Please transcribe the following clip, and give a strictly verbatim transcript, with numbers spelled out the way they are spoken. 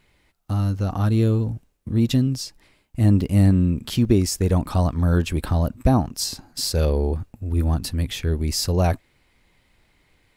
uh, the audio regions. And in Cubase, they don't call it merge, we call it bounce. So we want to make sure we select